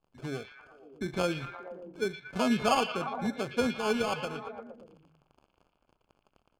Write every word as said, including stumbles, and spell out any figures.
to it. Because it turns out that people think, oh yeah, but it's